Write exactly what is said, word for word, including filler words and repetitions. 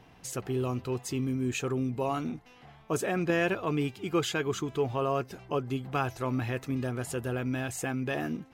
Visszapillantó című műsorunkban az ember, amíg igazságos úton halad, addig bátran mehet minden veszedelemmel szemben.